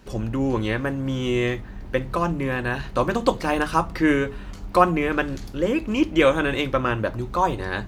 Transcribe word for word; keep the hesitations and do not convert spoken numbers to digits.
ผมดูอย่างเงี้ยมันมีเป็นก้อนเนื้อนะแต่ไม่ต้องตกใจนะครับคือก้อนเนื้อมันเล็กนิดเดียวเท่านั้นเองประมาณแบบนิ้วก้อยนะ